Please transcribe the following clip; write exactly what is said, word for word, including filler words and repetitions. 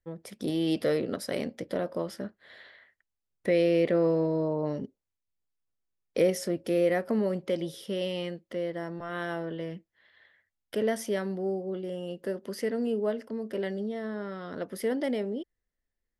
como chiquito, inocente y toda la cosa. Pero eso, y que era como inteligente, era amable, que le hacían bullying y que pusieron igual como que la niña, la pusieron de enemiga